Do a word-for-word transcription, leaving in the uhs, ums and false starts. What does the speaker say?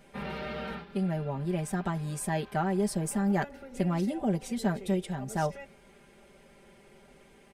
英女王伊麗莎白二世九十一歲生日，成為英國歷史上最長壽